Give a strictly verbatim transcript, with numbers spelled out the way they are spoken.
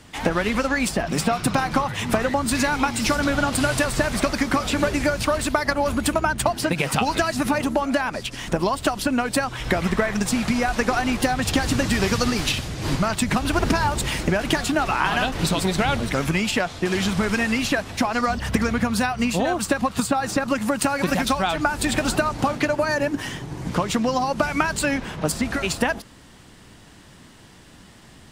They're ready for the reset. They start to back off. Fatal Monster's out. Matty trying to move in onto No-Tail Step. He's got the concoction ready to go. Throws it back out towards, but Timberman Topson will die to the Fatal Bond damage. They've lost Topson. No-Tail going for the grave and the T P out. They got any damage to catch if they do. They got the leash. Matty comes in with the pounce. They'll be able to catch another. Ana, he's holding his ground. He's going for Nisha. The illusion's moving in. Nisha trying to run. The glimmer comes out. Nisha able to step off the side. Step looking for a target with the concoction. Matsu's going to start poking away at him. Concoction will hold back Matsu, but Secret he stepped.